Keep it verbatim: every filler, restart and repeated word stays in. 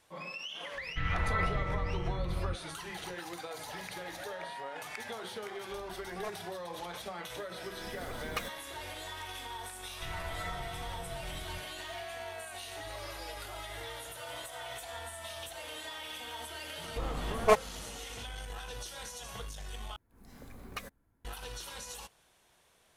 I told you about the world's freshest D J with us, D J Fresh, right? He gonna show you a little bit of his world one time. Fresh, what you got, man?